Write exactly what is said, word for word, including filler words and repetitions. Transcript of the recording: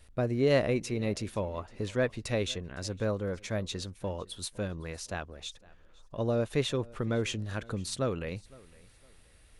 By the year eighteen eighty-four, his reputation as a builder of trenches and forts was firmly established. Although official promotion had come slowly,